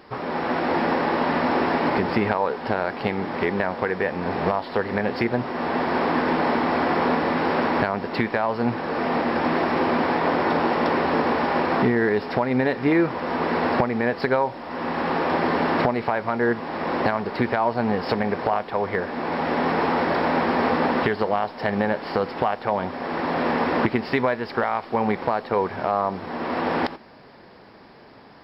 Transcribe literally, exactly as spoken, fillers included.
You can see how it uh, came, came down quite a bit in the last thirty minutes even. Down to two thousand. Here is twenty minute view. twenty minutes ago. twenty-five hundred down to two thousand is starting to plateau here. Here's the last ten minutes, so it's plateauing. You can see by this graph when we plateaued. Um,